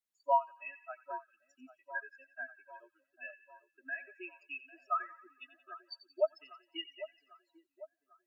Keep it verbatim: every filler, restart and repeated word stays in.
spawned an anti-Christian teaching that is impacting children today. The magazine team desired to penetrate what's in kids' heads.